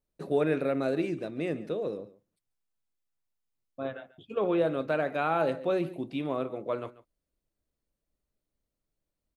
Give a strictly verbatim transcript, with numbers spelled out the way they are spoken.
Jugó en el Real Madrid también, todo. Bueno, yo lo voy a anotar acá, después discutimos a ver con cuál nos